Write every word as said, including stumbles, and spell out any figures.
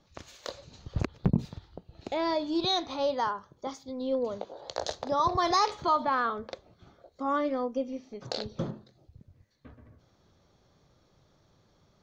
Uh, you didn't pay that. That's the new one. No, my legs fall down. Fine, I'll give you fifty.